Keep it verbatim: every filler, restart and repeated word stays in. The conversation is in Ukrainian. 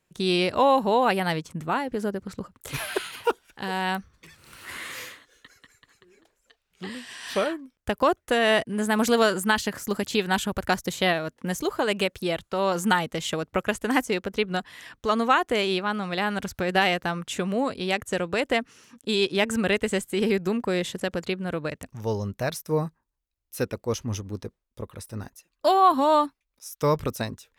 Такі, ого, а я навіть два епізоди послухав. Так от, не знаю, можливо, з наших слухачів нашого подкасту ще от не слухали Gap Year, то знайте, що от прокрастинацію потрібно планувати, і Іван Омелян розповідає там, чому і як це робити, і як змиритися з цією думкою, що це потрібно робити. Волонтерство – це також може бути прокрастинація. Ого! Сто процентів.